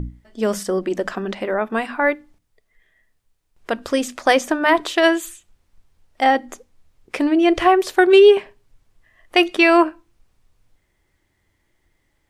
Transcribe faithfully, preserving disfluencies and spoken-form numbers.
You'll still be the commentator of my heart. But please play some matches at convenient times for me. Thank you.